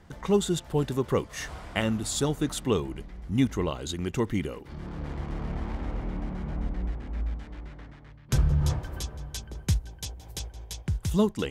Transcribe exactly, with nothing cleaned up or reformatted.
the closest point of approach and self-explode, neutralizing the torpedo. Floatlink